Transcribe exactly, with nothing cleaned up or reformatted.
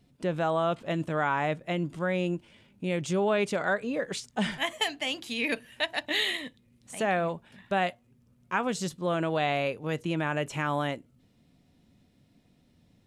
develop and thrive and bring, you know, joy to our ears. Thank you. Thank so, you. But I was just blown away with the amount of talent